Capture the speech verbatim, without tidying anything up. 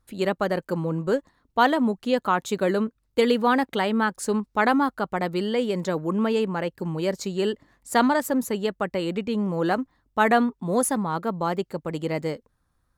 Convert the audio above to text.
இறப்பதற்கு முன்பு பல முக்கிய காட்சிகளும் தெளிவான க்ளைமாக்ஸும் படமாக்கப்படவில்லை என்ற உண்மையை மறைக்கும் முயற்சியில் சமரசம் செய்யப்பட்ட எடிட்டிங் மூலம் படம் மோசமாக பாதிக்கப்படுகிறது.